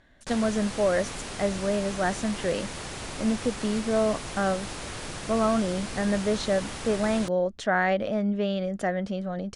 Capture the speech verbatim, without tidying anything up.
system was enforced as late as last century. In the Cathedral of Bologna, and the Bishop de Langle tried in vain in seventeen twenty-two.